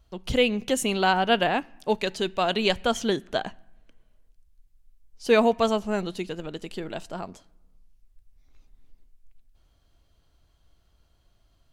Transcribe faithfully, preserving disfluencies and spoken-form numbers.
och kränka sin lärare och att typ bara retas lite. Så jag hoppas att han ändå tyckte att det var lite kul efterhand.